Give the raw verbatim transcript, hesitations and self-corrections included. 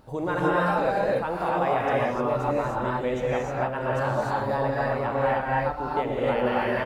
คุณมากนะครับถ้าเกิดครั้งต่อไปอยากจะมาสามารถรีเควสกับร้านอาหารสามารถได้นะครับอยากได้เปลี่ยนเป็นหลายๆ